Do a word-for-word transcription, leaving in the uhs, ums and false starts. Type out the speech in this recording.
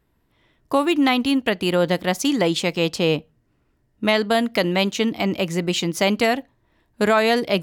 Covid nineteen પ્રતિરોધક રસી લઈ શકે છે. Melbourne convention and exhibition centre, royal